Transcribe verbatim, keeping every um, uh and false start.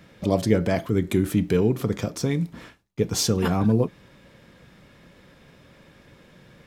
I'd love to go back with a goofy build for the cutscene, get the silly armor look.